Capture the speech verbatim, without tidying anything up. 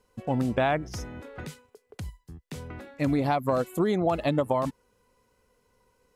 forming bags. And we have our three in one end of arm